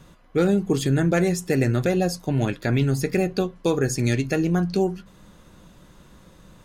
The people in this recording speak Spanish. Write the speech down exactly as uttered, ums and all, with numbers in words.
Luego incursionó en varias telenovelas como El camino secreto, Pobre señorita Limantour.